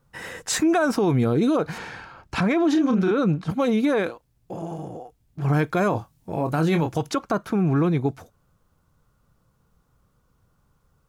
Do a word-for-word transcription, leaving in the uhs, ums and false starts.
층간소음이요. 이거 당해보신 분들은 정말 이게 어, 뭐랄까요? 어, 나중에 뭐 법적 다툼은 물론이고